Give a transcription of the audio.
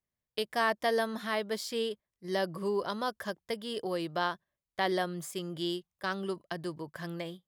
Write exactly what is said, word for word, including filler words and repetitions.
ꯑꯦꯀꯥ ꯇꯂꯝ ꯍꯥꯏꯕꯁꯤ ꯂꯘꯨ ꯑꯃꯈꯛꯇꯒꯤ ꯑꯣꯏꯕ ꯇꯥꯂꯝꯁꯤꯡꯒꯤ ꯀꯥꯡꯂꯨꯞ ꯑꯗꯨꯕꯨ ꯈꯪꯅꯩ꯫